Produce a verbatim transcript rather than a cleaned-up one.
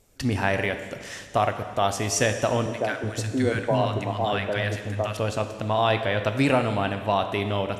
Häiriöt tarkoittaa siis se, että on ikään kuin se työn vaatima aika ja sitten taas toisaalta tämä aika, jota viranomainen vaatii noudattamaan.